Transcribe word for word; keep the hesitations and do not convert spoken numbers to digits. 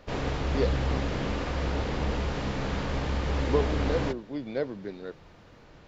Yeah. But we've never we've never been